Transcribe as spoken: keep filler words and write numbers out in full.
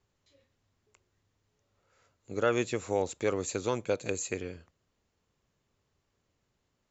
гравити фолз первый сезон пятая серия